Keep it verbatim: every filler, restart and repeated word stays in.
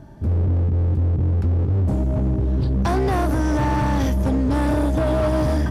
Another life, another